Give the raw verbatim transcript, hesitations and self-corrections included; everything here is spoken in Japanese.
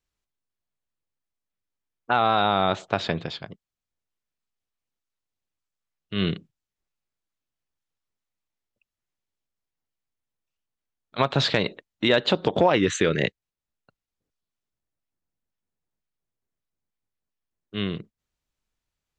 ああ、確かに確かに。うん。まあ確かに。いや、ちょっと怖いですよね。うん。